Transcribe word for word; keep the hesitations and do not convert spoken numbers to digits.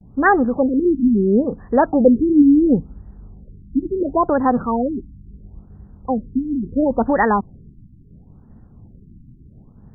นั่นคือคนทำให้มึงหิวและกูเป็นพี่มึงไม่ต้องมาแก้ตัวแทนเขาโอ้พี่พูดจะพูดอะไร